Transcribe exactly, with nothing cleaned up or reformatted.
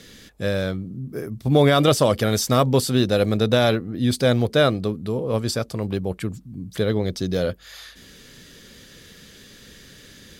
Eh, på många andra saker, han är snabb och så vidare, men det där, just en mot en, då, då har vi sett honom bli bortgjord flera gånger tidigare.